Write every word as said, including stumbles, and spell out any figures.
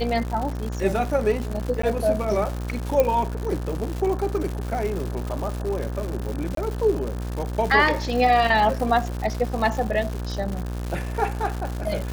alimentar um vício. Exatamente. Né? E aí você vai lá e coloca. Ué, então vamos colocar também cocaína, vamos colocar maconha, tá? Vamos liberar tudo. Ué. Qual, qual ah, tinha a fumaça, acho que é fumaça branca que chama. é.